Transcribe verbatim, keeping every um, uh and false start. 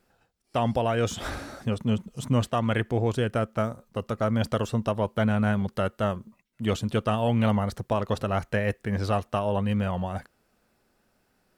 Tampala, jos, jos, jos Nostammeri puhuu siitä, että totta kai mestaruus on tavoitteena ja näin, mutta että jos nyt jotain ongelmaa näistä palkoista lähtee etsiin, niin se saattaa olla nimenomaan